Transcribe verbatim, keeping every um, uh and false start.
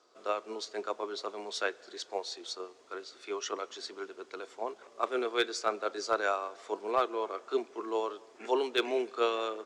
dar nu suntem capabili să avem un site responsiv, să, care să fie ușor accesibil de pe telefon. Avem nevoie de standardizarea formularelor, a câmpurilor, volum de muncă